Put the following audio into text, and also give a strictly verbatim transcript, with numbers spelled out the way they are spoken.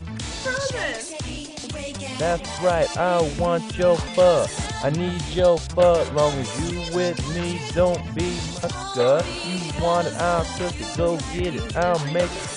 That's right, I want your fuck. I need your fuck, long as you with me, don't be my scut. You want it, I'll cook it, go get it, I'll make it.